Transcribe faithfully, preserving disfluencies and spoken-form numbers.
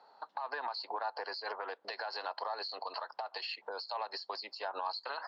Avem asigurate rezervele de gaze naturale, sunt contractate și stau la dispoziția noastră.